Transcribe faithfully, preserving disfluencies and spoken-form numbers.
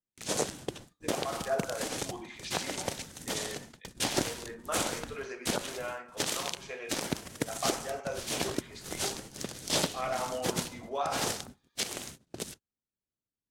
de la parte alta del tubo digestivo. Eh, donde más receptores de vitamina encontramos es en, el, en la parte alta del tubo digestivo para amortiguar